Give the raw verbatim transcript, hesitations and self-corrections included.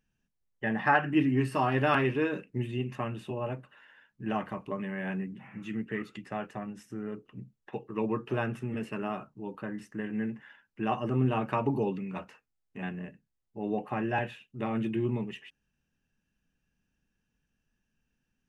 Yani her bir üyesi ayrı ayrı müziğin tanrısı olarak lakaplanıyor yani. Jimmy Page gitar tanrısı, Robert Plant'in mesela vokalistlerinin adamın lakabı Golden God. Yani o vokaller daha önce duyulmamış bir şey.